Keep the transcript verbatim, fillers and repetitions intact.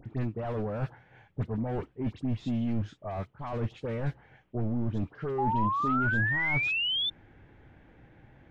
in Delaware to promote H B C U's uh, college fair, where we was encouraging seniors in high school